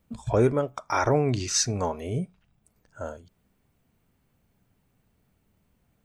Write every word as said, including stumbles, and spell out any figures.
хоёр мянга арван девять оны